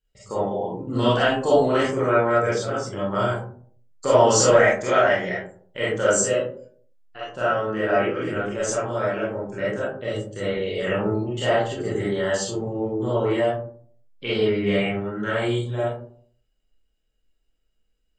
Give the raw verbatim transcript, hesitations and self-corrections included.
Es como no tan común escuchar a una persona, sino más como sobreactuada ya. Entonces, hasta donde la vi, porque no alcanzamos a verla completa, este, era un muchacho que tenía a su novia, eh, vivía en una isla